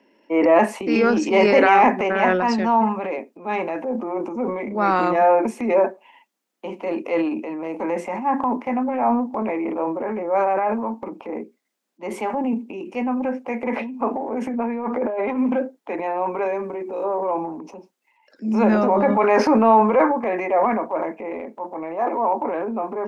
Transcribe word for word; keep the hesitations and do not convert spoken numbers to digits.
Era Sí o así, y sí él era tenía, una tenía hasta el relación. nombre, imagínate tú, entonces mi, mi Wow. cuñado decía, este, el, el, el médico le decía, ah, ¿con qué nombre le vamos a poner? Y el hombre le iba a dar algo porque decía, bueno, ¿y, y qué nombre usted cree que le vamos a decir? Nos dijo que era hembra, tenía nombre de hembra y todo, broma, muchachos. Entonces le tuvo que No. poner su nombre porque él dirá, bueno, para que, por ponerle algo, vamos a poner el nombre